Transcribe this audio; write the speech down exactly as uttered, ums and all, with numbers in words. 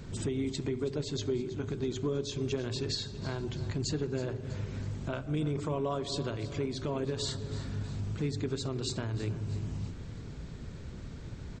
for you to be with us as we look at these words from Genesis and consider their uh, meaning for our lives today. Please guide us. Please give us understanding.